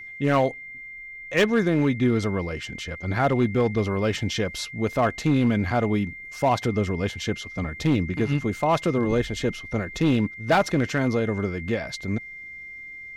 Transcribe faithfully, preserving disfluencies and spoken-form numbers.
You know, everything we do is a relationship. And how do we build those relationships with our team, and how do we foster those relationships within our team? Because mm-hmm. if we foster the relationships within our team, that's going to translate over to the guest. And